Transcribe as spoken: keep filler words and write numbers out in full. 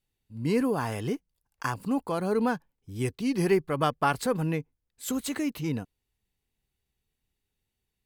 मेरो आयले आफ्नो करहरूमा यति धेरै प्रभाव पार्छ भन्ने सोचेकै थिइनँ।